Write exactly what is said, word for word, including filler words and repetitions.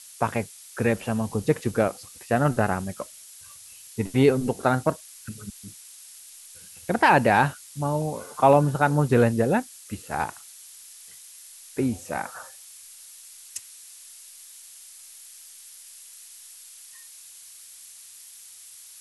pakai Grab sama Gojek juga di sana udah rame kok. Jadi untuk transport kereta ada, mau kalau misalkan mau jalan-jalan bisa. Bisa.